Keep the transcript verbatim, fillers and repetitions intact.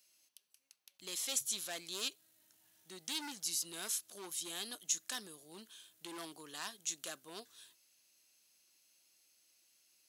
Les festivaliers de deux mille dix-neuf proviennent du Cameroun, de l'Angola, du Gabon,